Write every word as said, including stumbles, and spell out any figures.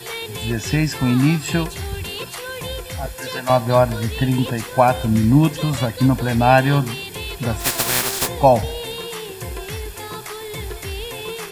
dezesseis com início às dezenove horas e trinta e quatro minutos aqui no plenário da Secretaria do Socol.